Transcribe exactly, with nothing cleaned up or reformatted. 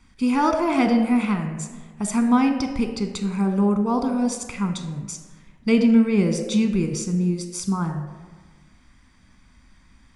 She held her head in her hands, as her mind depicted to her Lord Walderhurst's countenance Lady Maria's dubious, amused smile.